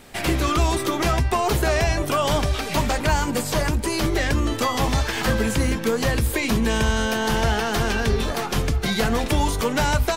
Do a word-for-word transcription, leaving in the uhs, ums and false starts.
Y tú lo descubrió por dentro, con tan grande sentimiento, el principio y el final. Y ya no busco nada.